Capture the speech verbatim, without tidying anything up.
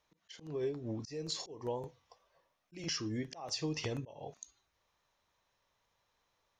称为五间错庄，隶属于大邱田堡。